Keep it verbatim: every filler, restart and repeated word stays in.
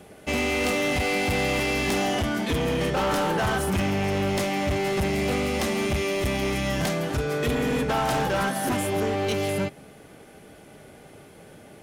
Über das Meer, über das Fast will ich